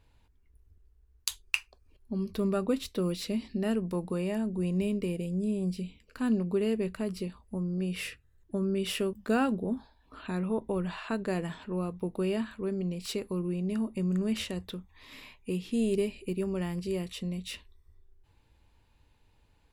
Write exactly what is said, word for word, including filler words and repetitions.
Omutumba gw'ekitookye nari bogoya gwine endeere nyingi kandi nigureebeka gye omu maisho. Omu maisho gagwo hariho oruhagara rwa bogoya rw'eminekye orwineho eminwa eshatu ehiire eri omu rangi ya kinekye.